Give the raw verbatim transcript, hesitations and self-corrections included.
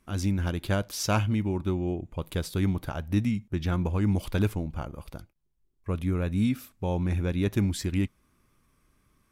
از این حرکت سهمی برده و پادکست‌های متعددی به جنبه‌های مختلف اون پرداختن. رادیو ردیف با محوریت موسیقی